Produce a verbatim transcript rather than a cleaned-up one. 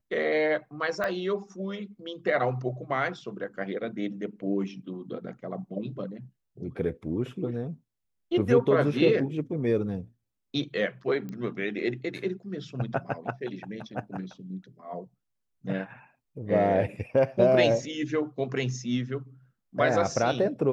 É, mas aí eu fui me inteirar um pouco mais sobre a carreira dele depois do, da, daquela bomba, né? Do Crepúsculo, né? E Tu viu deu para todos os ver. Crepúsculos de primeiro, né? E, é, foi, ele, ele, ele ele começou muito mal, infelizmente ele começou muito mal, né? É, Vai. compreensível, compreensível, É, mas a prata assim, entrou,